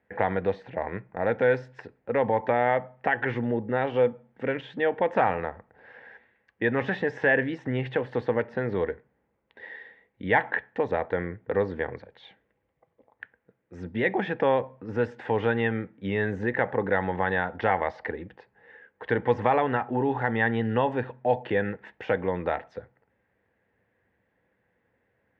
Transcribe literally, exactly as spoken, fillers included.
reklamy do stron, ale to jest robota tak żmudna, że wręcz nieopłacalna. Jednocześnie serwis nie chciał stosować cenzury. Jak to zatem rozwiązać? Zbiegło się to ze stworzeniem języka programowania JavaScript, który pozwalał na uruchamianie nowych okien w przeglądarce.